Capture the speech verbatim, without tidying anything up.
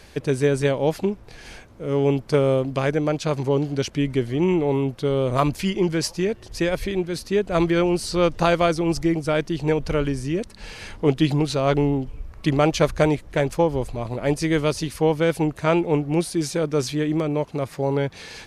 Sehr, sehr offen. Und äh, beide Mannschaften wollten das Spiel gewinnen und äh, haben viel investiert, sehr viel investiert. Haben wir uns äh, teilweise uns gegenseitig neutralisiert. Und ich muss sagen, die Mannschaft kann ich keinen Vorwurf machen. Das Einzige, was ich vorwerfen kann und muss, ist ja, dass wir immer noch nach vorne